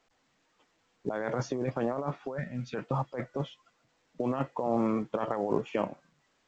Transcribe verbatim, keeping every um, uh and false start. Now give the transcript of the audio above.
La Guerra Civil Española fue, en ciertos aspectos, una contrarrevolución.